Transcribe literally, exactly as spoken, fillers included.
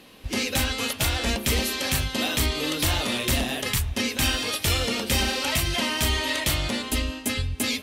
Y vamos para la fiesta, vamos a bailar. Y vamos todos a bailar. Y